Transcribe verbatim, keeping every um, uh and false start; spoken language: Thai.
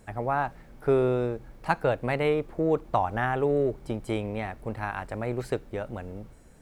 นะครับว่าคือถ้าเกิดไม่ได้พูดต่อหน้าลูกจริงๆเนี่ยคุณทาอาจจะไม่รู้สึกเยอะเหมือน